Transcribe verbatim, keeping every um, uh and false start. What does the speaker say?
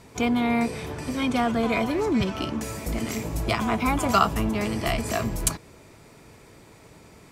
dinner with my dad later. I think we're making dinner. Yeah, my parents are golfing during the day, so